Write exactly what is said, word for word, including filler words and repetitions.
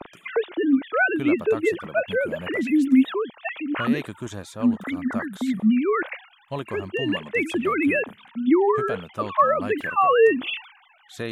Kylläpä taksit olivat nykyään epäsiistiä. Vai eikö kyseessä ollutkaan taksi? Oliko hän pummannut itselleen kyydin, hypännyt autoon laikierkautta?